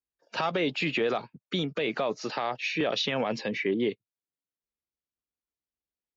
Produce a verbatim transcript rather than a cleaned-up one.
他被拒绝了，并被告知他需要先完成学业。